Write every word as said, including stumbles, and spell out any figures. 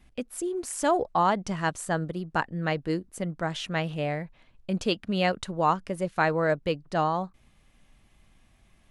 It seemed so odd to have somebody button my boots and brush my hair and take me out to walk as if I were a big doll.